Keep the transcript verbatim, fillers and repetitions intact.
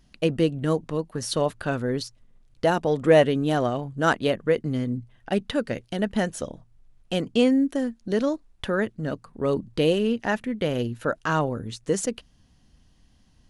A big notebook with soft covers, dappled red and yellow, not yet written in. I took it and a pencil, and in the little turret nook wrote day after day for hours this account.